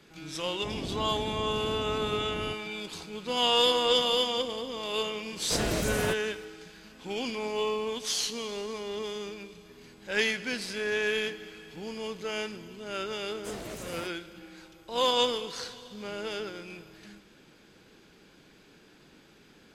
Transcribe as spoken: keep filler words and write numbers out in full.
Zalim zalim Khudam sizi unutsun, ey bizi unutanlar. Ah men